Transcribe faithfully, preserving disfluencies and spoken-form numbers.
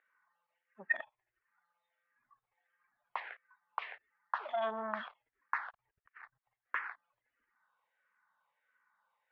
Okay. Um,